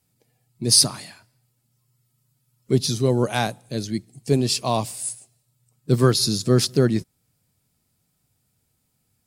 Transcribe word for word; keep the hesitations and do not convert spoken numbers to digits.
Messiah. Which is where we're at as we finish off the verses. Verse thirty.